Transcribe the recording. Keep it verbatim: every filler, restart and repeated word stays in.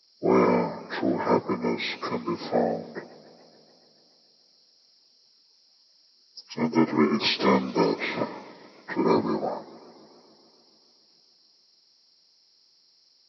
where true happiness can be found, and that we extend that to everyone.